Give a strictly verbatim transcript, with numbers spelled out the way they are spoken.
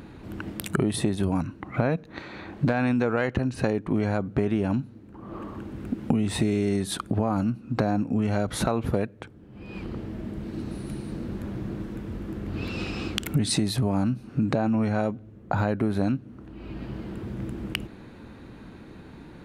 which is one, right? Then in the right hand side we have barium, which is one. Then we have sulfate, which is one. Then we have hydrogen,